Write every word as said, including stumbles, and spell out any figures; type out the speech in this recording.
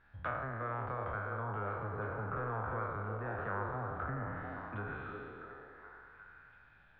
Passons pas longtemps précédent de la console complète emploi secondaire qui recense plus de